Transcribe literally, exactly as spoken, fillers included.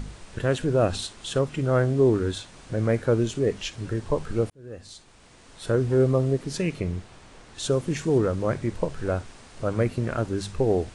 But as with us, self-denying rulers may make others rich and be popular for this. So here among the Kosekin, a selfish ruler might be popular by making others poor.